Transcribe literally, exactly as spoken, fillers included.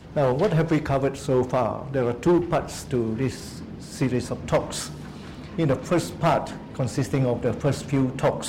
Now, what have we covered so far? There are two parts to this series of talks. In the first part, consisting of the first few talks,